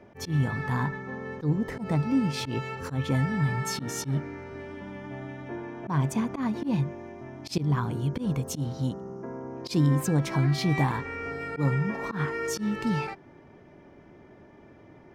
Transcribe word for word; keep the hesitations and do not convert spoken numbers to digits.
具有的独特的历史和人文气息。马家大院是老一辈的记忆，是一座城市的文化积淀。